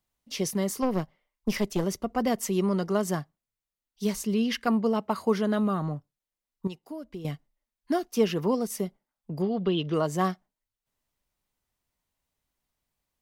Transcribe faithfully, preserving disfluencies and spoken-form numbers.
Честное слово, не хотелось попадаться ему на глаза. Я слишком была похожа на маму. Не копия, но те же волосы, губы и глаза.